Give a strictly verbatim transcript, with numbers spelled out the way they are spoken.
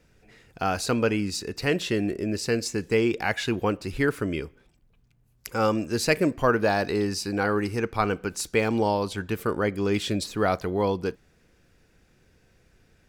uh, somebody's attention in the sense that they actually want to hear from you. Um, the second part of that is, and I already hit upon it, but spam laws or different regulations throughout the world that